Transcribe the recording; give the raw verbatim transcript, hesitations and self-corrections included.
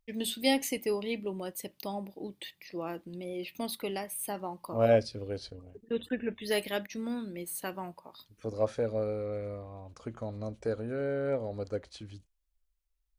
Je me souviens que c'était horrible au mois de septembre, août, tu vois, mais je pense que là, ça va encore. Ouais, c'est vrai, c'est vrai. Le truc le plus agréable du monde, mais ça va encore. Il faudra faire euh, un truc en intérieur, en mode activité.